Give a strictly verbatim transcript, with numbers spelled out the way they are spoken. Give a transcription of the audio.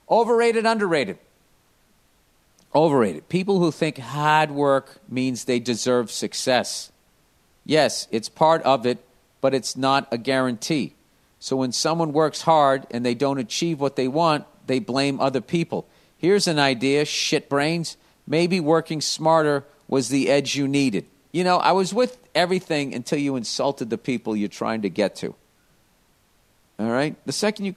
Overrated, underrated. Overrated. People who think hard work means they deserve success. Yes, it's part of it, but it's not a guarantee. So when someone works hard and they don't achieve what they want, they blame other people. Here's an idea, shitbrains. Maybe working smarter was the edge you needed. You know, I was with everything until you insulted the people you're trying to get to. All right? The second you